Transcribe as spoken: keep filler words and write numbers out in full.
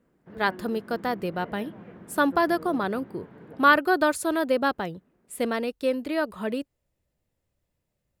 ପ୍ରାଥମିକତା ଦେବା ପାଇଁ ସମ୍ପାଦକମାନଙ୍କୁ ମାର୍ଗଦର୍ଶନ ଦେବା ପାଇଁ ସେମାନେ କେନ୍ଦ୍ରୀୟ ଘଡ଼ି